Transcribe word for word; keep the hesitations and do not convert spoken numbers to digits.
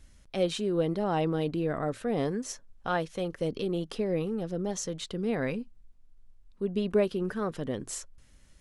As you and I, my dear, are friends, I think that any carrying of a message to Mary would be breaking confidence.